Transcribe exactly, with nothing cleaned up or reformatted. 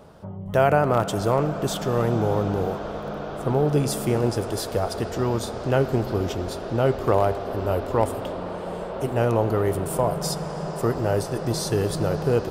Dada marches on, destroying more and more. From all these feelings of disgust, it draws no conclusions, no pride and no profit. It no longer even fights, for it knows that this serves no purpose.